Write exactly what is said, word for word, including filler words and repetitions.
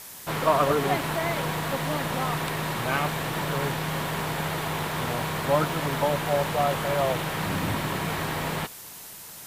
Oh, I what did it say before it dropped? Massive, you know, larger than golf ball size hail.